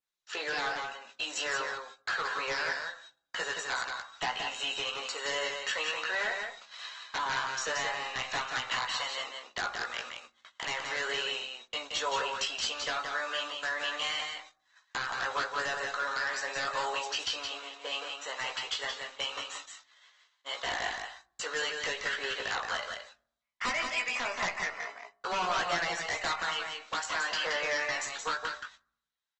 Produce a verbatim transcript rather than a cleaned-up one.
figure out an easier career, because it's not that easy getting into the training career. Um, so then I found my passion in dog grooming, and I really enjoy teaching dog grooming, learning it. Um, I work with other groomers, and they're always teaching me new things, and I teach them new things. And uh, it's a really good creative outlet. How did you become a pet groomer? Well, again, I, I got my West Island Terrier, and I worked